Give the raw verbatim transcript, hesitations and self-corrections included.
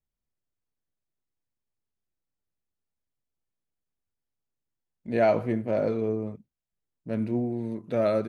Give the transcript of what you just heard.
Ja, auf jeden Fall. Also, wenn du da